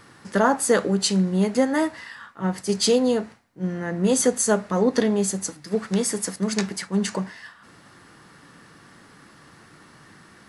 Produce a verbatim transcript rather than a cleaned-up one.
Менструация очень медленная. В течение месяца, полутора месяцев, двух месяцев нужно потихонечку